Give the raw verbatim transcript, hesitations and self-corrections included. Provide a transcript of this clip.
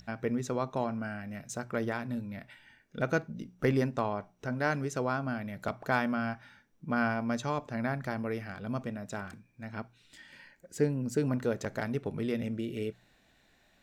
เป็นวิศวกรมาเนี่ยสักระยะหนึ่งเนี่ยแล้วก็ไปเรียนต่อทางด้านวิศวะมาเนี่ยกลับกลายมามามาชอบทางด้านการบริหารแล้วมาเป็นอาจารย์นะครับซึ่งซึ่งมันเกิดจากการที่ผมไปเรียน เอ็ม บี เอ